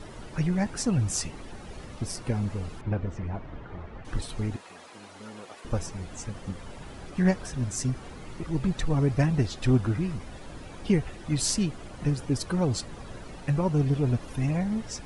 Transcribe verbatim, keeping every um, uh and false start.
Oh, Your Excellency! The scoundrel Lebethy Apgar persuaded him in a murmur of fussy acceptance. Your Excellency, it will be to our advantage to agree. Here, you see, there's this girl's, and all the little affairs.